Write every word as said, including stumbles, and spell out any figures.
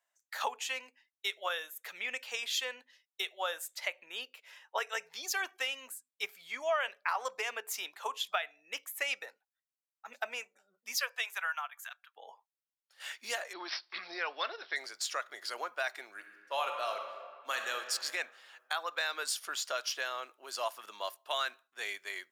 coaching, it was communication, it was technique. Like, like these are things, if you are an Alabama team coached by Nick Saban, I mean, these are things that are not acceptable. Yeah, it was, you know, one of the things that struck me, because I went back and re- thought about my notes, because again, Alabama's first touchdown was off of the muff punt. They they